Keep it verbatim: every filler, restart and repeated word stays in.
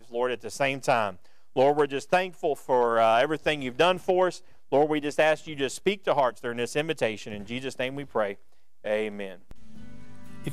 Lord, at the same time. Lord, we're just thankful for uh, everything you've done for us. Lord, we just ask you to speak to hearts during this invitation. In Jesus' name we pray. Amen.